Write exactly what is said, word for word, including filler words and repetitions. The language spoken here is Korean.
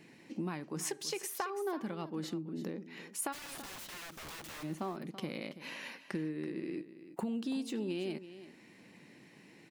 말고 습식 사우나 들어가 보신 분들, 사우나에서 이렇게 그 공기 중에